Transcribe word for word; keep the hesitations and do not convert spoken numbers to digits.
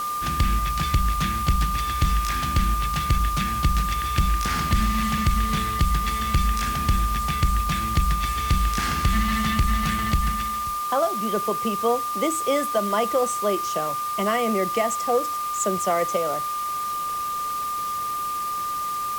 Hello, beautiful people. This is the Michael Slate Show, and I am your guest host, Sansara Taylor.